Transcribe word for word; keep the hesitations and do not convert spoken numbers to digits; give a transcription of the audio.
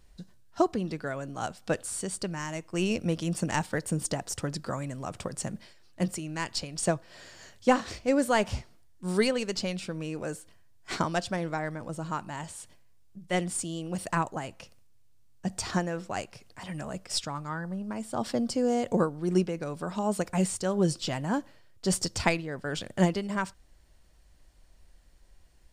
hoping to grow in love, but systematically making some efforts and steps towards growing in love towards him and seeing that change. So yeah, it was like really the change for me was how much my environment was a hot mess. Then seeing without like a ton of like, I don't know, like strong arming myself into it or really big overhauls. Like I still was Jenna, just a tidier version. And I didn't have